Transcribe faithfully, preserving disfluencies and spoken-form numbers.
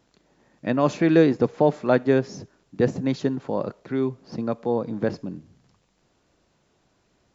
and Australia is the fourth largest destination for accrue Singapore investment